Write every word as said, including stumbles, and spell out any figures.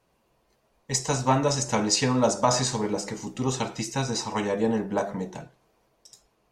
Estas bandas establecieron las bases sobre las que futuros artistas desarrollarían el black metal.